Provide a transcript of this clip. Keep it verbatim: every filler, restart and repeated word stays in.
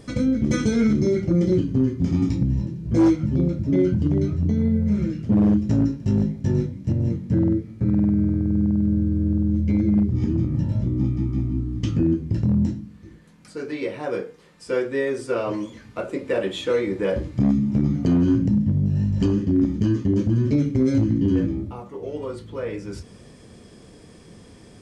So there you have it. So there's, um, I think that'd show you that after all those plays, there's